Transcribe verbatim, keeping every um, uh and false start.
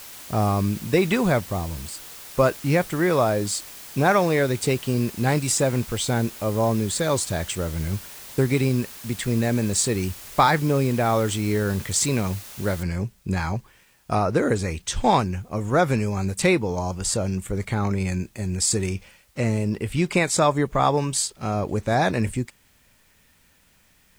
Um, they do have problems, but you have to realize not only are they taking ninety-seven percent of all new sales tax revenue, they're getting, between them and the city, five million dollars a year in casino revenue now. Uh, there is a ton of revenue on the table all of a sudden for the county and, and the city. And if you can't solve your problems uh, with that, and if you